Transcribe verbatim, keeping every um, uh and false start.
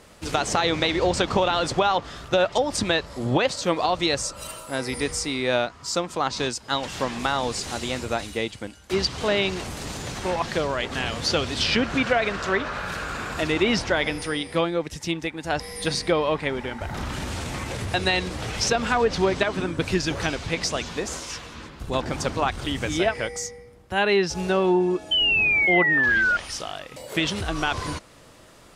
That Sayu maybe also called out as well. The ultimate whiffs from Obvious, as he did see uh, some flashes out from Mouse at the end of that engagement. Is playing Blocker right now, so this should be Dragon three, and it is Dragon three going over to Team Dignitas. Just go, okay, we're doing better. And then somehow it's worked out for them because of kind of picks like this. Welcome to Black Cleaver, yep. Cooks. That is no ordinary Rek'Sai. Vision and map.